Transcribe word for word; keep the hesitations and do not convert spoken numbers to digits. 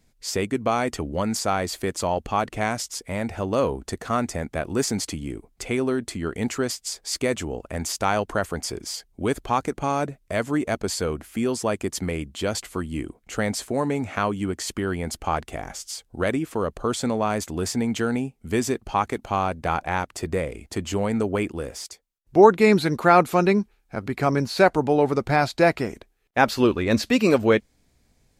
Say goodbye to one-size-fits-all podcasts and hello to content that listens to you, tailored to your interests, schedule, and style preferences. With PocketPod, every episode feels like it's made just for you, transforming how you experience podcasts. Ready for a personalized listening journey? Visit pocket pod dot app today to join the waitlist. Board games and crowdfunding have become inseparable over the past decade. Absolutely. And speaking of which,